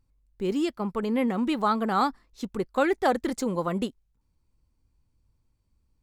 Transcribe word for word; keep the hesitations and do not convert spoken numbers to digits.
பெரிய கம்பெனின்னு நம்பி வாங்குனா இப்படி கழுத்த அறுத்துருச்சு உங்க வண்டி.